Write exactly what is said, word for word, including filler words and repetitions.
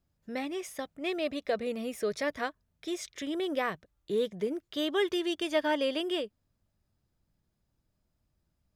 मैंने सपने में भी कभी नहीं सोचा था कि स्ट्रीमिंग ऐप एक दिन केबल टीवी की जगह ले लेंगे।